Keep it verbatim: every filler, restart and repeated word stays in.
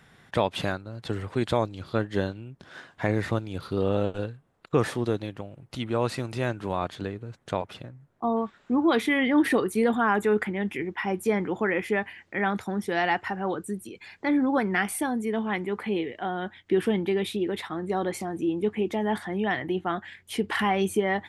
照片的？就是会照你和人，还是说你和特殊的那种地标性建筑啊之类的照片？哦，如果是用手机的话，就肯定只是拍建筑，或者是让同学来拍拍我自己。但是如果你拿相机的话，你就可以，呃，比如说你这个是一个长焦的相机，你就可以站在很远的地方去拍一些